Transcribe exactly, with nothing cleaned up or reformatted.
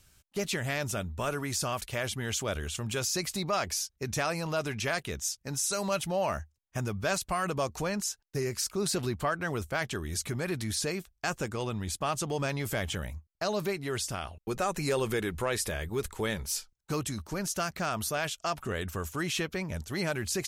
Get your hands on buttery soft cashmere sweaters from just sixty bucks, Italian leather jackets, and so much more. And the best part about Quince, they exclusively partner with factories committed to safe, ethical, and responsible manufacturing. Elevate your style without the elevated price tag with Quince. Go to quince dot com slash upgrade for free shipping and three sixty